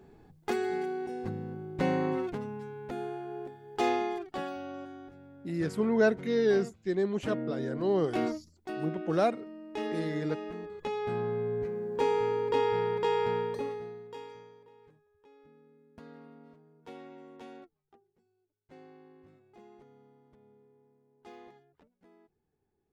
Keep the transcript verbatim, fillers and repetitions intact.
Y es un lugar que es, tiene mucha playa, ¿no? Es muy popular. Eh, la...